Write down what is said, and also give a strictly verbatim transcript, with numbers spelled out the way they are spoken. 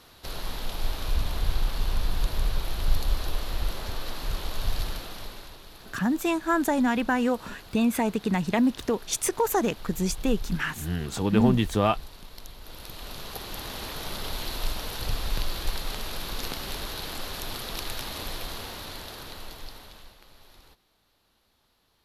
完全犯罪のアリバイを天才的なひらめきとしつこさで崩していきます、うん、そこで本日は、